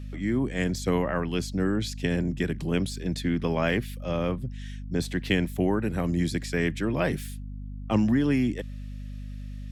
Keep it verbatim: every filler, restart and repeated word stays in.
you, and so our listeners can get a glimpse into the life of Mister Ken Ford and how music saved your life. I'm really